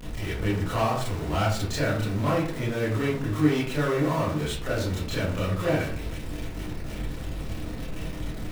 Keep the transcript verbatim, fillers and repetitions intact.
He had paid the cost of the last attempt and might, in a great degree, carry on this present attempt on credit.